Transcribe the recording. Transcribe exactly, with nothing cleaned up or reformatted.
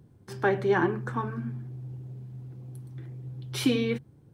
bei dir ankommen, tief